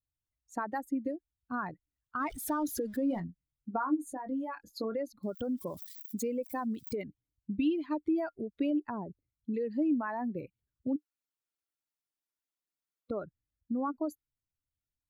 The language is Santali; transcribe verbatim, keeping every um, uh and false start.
ᱥᱟᱫᱟᱥᱤᱫᱟᱹ ᱟᱨ ᱟᱡ ᱥᱟᱶ ᱥᱟᱹᱜᱟᱹᱭᱟᱱ ᱵᱟᱝ ᱥᱟᱹᱨᱤᱭᱟᱜ ᱥᱚᱨᱮᱥ ᱜᱷᱚᱴᱚᱱ ᱠᱚ ᱡᱮᱞᱮᱠᱟ ᱢᱤᱫᱴᱮᱱ ᱵᱤᱨ ᱦᱟᱹᱛᱤᱭᱟᱜ ᱩᱯᱮᱞ ᱟᱨ ᱞᱟᱹᱲᱦᱟᱹᱭ ᱢᱟᱲᱟᱝ ᱨᱮ ᱩᱱᱤ ᱱᱚᱣᱟ ᱠᱚ